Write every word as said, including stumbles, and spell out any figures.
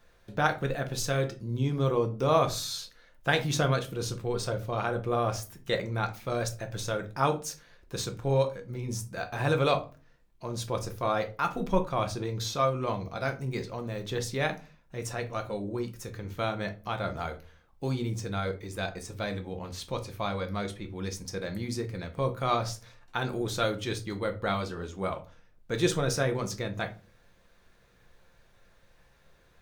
Back with episode numero dos. Thank you so much for the support so far. I had a blast getting that first episode out. The support means a hell of a lot on Spotify. Apple Podcasts are being so long. I don't think it's on there just yet. They take like a week to confirm it. I don't know. All you need to know is that it's available on Spotify, where most people listen to their music and their podcasts, and also just your web browser as well. But just want to say once again, thank